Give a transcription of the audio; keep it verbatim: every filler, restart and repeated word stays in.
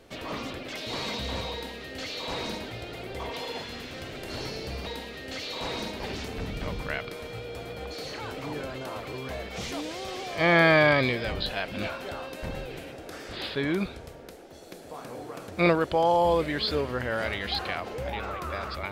crap. I knew that was happening. Foo. I'm gonna rip all of your silver hair out of your scalp. How do you like that, son?